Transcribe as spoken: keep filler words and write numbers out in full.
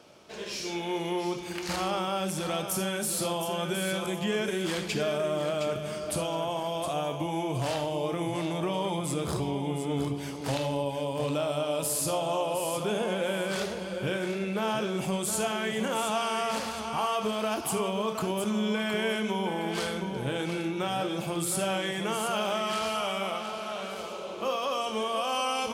حضرت صادق گریه کرد تا ابو هارون روز خود. قال الصادق ان الحسین عبرت كل مؤمن ان الحسین